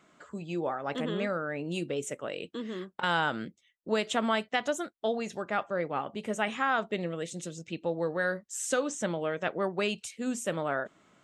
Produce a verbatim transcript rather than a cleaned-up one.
who you are. Like mm-hmm. I'm mirroring you basically. Mm-hmm. Um, which I'm like, that doesn't always work out very well because I have been in relationships with people where we're so similar that we're way too similar.